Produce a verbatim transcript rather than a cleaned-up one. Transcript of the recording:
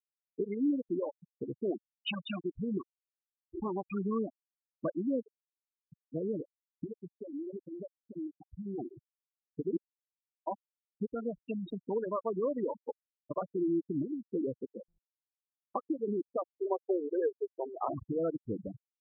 Då ringer det till jag på telefon. Kan jag få komma? Fan, vad kan jag göra? Vad är det? Vad är det? Det är inte stämmer, det är inte rätt för pengar. Ja, titta rätten som står det. Vad, vad gör det jag på? Jag bara ser inte minst det jag tycker. Jag tycker det är satt på att få det som jag arrangerade klubben.